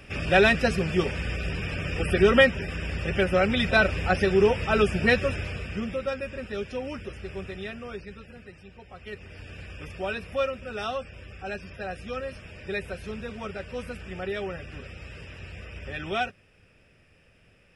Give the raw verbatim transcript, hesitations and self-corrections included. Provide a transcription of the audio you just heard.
La lancha se hundió. Posteriormente, el personal militar aseguró a los sujetos de un total de treinta y ocho bultos que contenían novecientos treinta y cinco paquetes, los cuales fueron trasladados a las instalaciones de la estación de guardacostas primaria de Buenaventura. En el lugar